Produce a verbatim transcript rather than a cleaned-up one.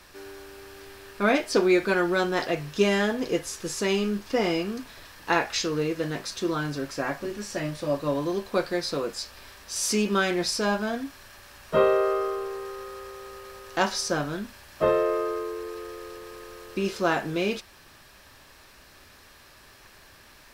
Alright, so we are going to run that again. It's the same thing. Actually, the next two lines are exactly the same, so I'll go a little quicker. So it's C minor seven, F seven, B flat major,